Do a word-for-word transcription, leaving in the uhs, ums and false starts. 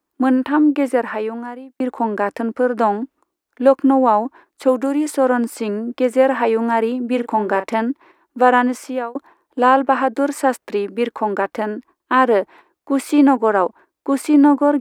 मोनथाम गेजेर हायुंआरि बिरखं गाथोनफोर दं, लखनऊआव चौधुरी चरण सिं गेजेर हायुंआरि बिरखं गाथोन, वाराणसीआव लाल बाहादुर शास्त्री बिरखं गाथोन आरो कुशीनगरआव कुशीनगर